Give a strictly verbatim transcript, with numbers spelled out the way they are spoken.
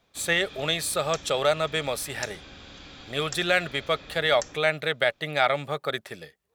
ସେ ଉଣେଇଶ ଶହ ଚଉରାନବେ ମସିହାରେ ନ୍ୟୁଜିଲାଣ୍ଡ ବିପକ୍ଷରେ ଅକ୍ଲାଣ୍ଡରେ ବ୍ୟାଟିଂ ଆରମ୍ଭ କରିଥିଲେ ।